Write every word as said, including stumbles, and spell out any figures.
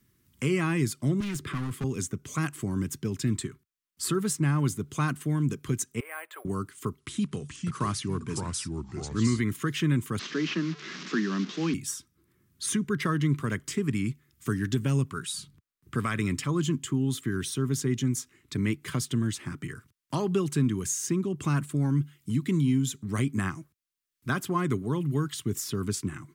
A I is only as powerful as the platform it's built into. ServiceNow is the platform that puts A I to work for people, people across, your, across business, your business, removing friction and frustration for your employees, supercharging productivity for your developers, providing intelligent tools for your service agents to make customers happier, all built into a single platform you can use right now. That's why the world works with ServiceNow.